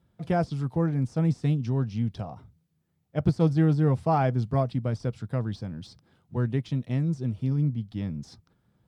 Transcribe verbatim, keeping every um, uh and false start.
Podcast is recorded in sunny Saint George, Utah. Episode zero zero five is brought to you by Steps Recovery Centers, where addiction ends and healing begins.